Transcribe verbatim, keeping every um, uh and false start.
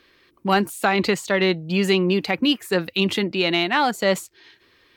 Once scientists started using new techniques of ancient D N A analysis,